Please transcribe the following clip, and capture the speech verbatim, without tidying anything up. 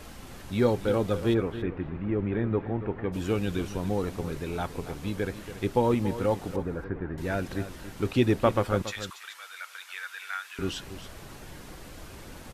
Io ho però davvero sete di Dio, mi rendo conto che ho bisogno del suo amore come dell'acqua per vivere e poi mi preoccupo della sete degli altri. Lo chiede Papa Francesco prima della preghiera dell'Angelus.